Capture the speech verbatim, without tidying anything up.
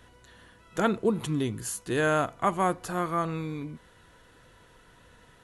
Dann unten links der Avataran